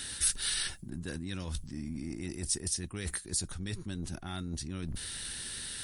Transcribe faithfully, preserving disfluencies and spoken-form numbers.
you know, it's it's a great it's a commitment, and you know.